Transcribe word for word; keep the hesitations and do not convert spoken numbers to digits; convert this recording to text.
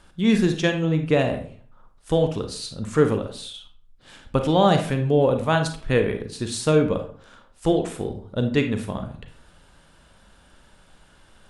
Youth is generally gay, thoughtless and frivolous, but life in more advanced periods is sober, thoughtful and dignified.